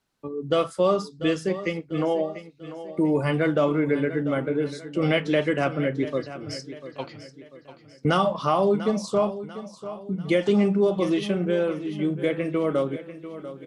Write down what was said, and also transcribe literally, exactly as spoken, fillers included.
The first basic thing to know to handle dowry related matter is to not let it happen at the first place. Okay. Now, how you can stop getting into a position where you get into a dowry?